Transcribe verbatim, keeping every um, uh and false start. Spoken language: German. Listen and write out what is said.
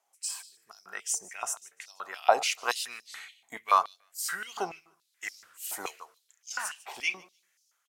mit meinem nächsten Gast, mit Claudia Alt, sprechen über Führen im Flow. Das klingt